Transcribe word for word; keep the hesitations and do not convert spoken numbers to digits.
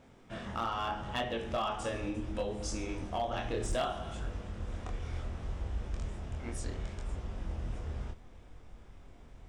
uh, add their thoughts and votes and all that good stuff. Let's see.